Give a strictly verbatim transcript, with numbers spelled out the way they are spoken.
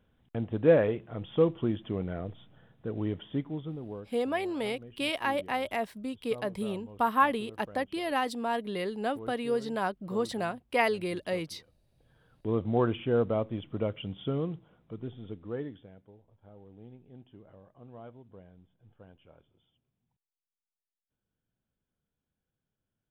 And today, I'm so pleased to announce that we have sequels in the works. हेमन में के आई I F B के अधीन पहाड़ी आ तटीय राजमार्ग लेल नव परियोजनाक घोषणा कयल गेल अछि. We'll have more to share about these productions soon, but this is a great example of how we're leaning into our unrivaled brands and franchises.